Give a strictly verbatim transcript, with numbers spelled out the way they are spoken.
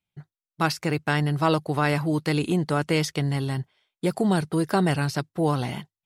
Baskeripäinen valokuvaaja huuteli intoa teeskennellen ja kumartui kameransa puoleen.